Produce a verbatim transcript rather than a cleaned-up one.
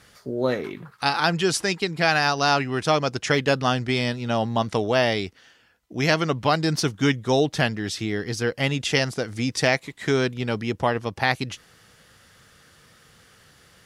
played. I, I'm just thinking kind of out loud. You were talking about the trade deadline being, you know, a month away. We have an abundance of good goaltenders here. Is there any chance that Vitek could, you know, be a part of a package?